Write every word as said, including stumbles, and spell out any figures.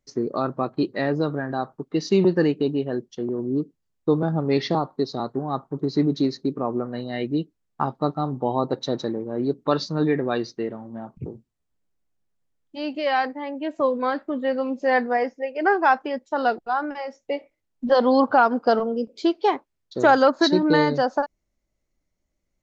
से, और बाकी एज अ फ्रेंड आपको किसी भी तरीके की हेल्प चाहिए होगी तो मैं हमेशा आपके साथ हूँ। आपको किसी भी चीज़ की प्रॉब्लम नहीं आएगी, आपका काम बहुत अच्छा चलेगा। ये पर्सनल एडवाइस दे रहा हूँ मैं आपको। ठीक है यार, थैंक यू सो मच। मुझे तुमसे एडवाइस लेके ना काफी अच्छा लगा, मैं इस पे जरूर काम करूंगी। ठीक है, चलो चलो फिर ठीक है। मैं जैसा